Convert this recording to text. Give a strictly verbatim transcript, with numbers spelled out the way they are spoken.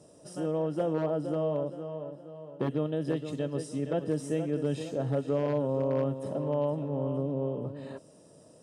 روزه و عزا بدون ذکر مصیبت سید الشهدا تمام